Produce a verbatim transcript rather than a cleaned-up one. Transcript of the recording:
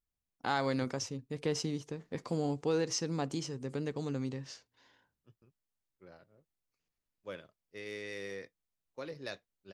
Ah, bueno, casi. Es que sí, viste. Es como poder ser matices, depende cómo lo mires. Claro. Bueno, eh, ¿cuál es la, la